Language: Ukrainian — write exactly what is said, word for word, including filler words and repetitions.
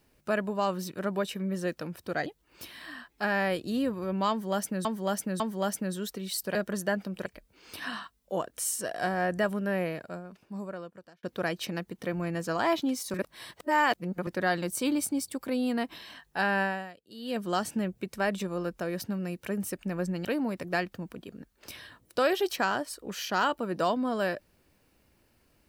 перебував з робочим візитом в Туреччині і мав, власне, власне, власне зустріч з президентом Туреччини. От, де вони говорили про те, що Туреччина підтримує незалежність, територіальну цілісність України, і, власне, підтверджували той основний принцип невизнання Криму і так далі, тому подібне. В той же час у США повідомили